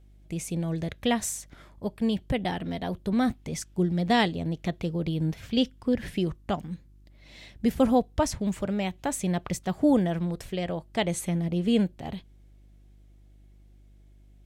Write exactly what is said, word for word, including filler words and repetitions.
i sin ålderklass och knipper därmed automatiskt guldmedaljen i kategorin flickor fjorton. Vi får hoppas hon får mäta sina prestationer mot fler åkare senare i vinter.